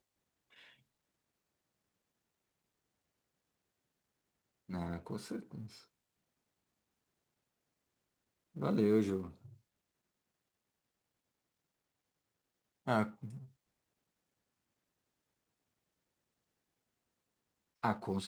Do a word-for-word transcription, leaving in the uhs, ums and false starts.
Ah, com certeza. Valeu, Ju. Ah, ah, com